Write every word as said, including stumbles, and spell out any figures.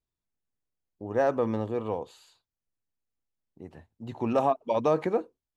ورقبة من غير راس. ايه ده؟ دي كلها على بعضها كده؟